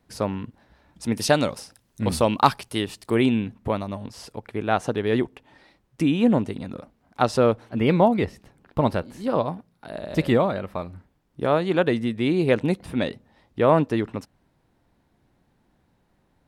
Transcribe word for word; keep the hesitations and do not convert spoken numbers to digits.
som, som inte känner oss mm. och som aktivt går in på en annons och vill läsa det vi har gjort. Det är ju någonting ändå. Alltså, det är magiskt på något sätt. Ja. Eh, Tycker jag i alla fall. Jag gillar det. Det är helt nytt för mig. Jag har inte gjort något